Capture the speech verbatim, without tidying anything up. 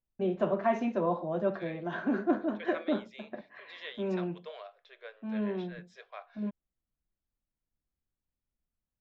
你怎么开心怎么活就可以了。就他们已经他们这些影响不嗯，动了这个你的人生的嗯，计划。嗯。